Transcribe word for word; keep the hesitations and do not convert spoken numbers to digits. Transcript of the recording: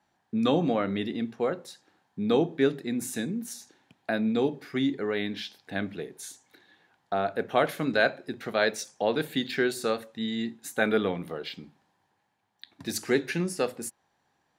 no more MIDI import, no built-in synths, and no pre-arranged templates. Uh, apart from that, it provides all the features of the standalone version. Descriptions of the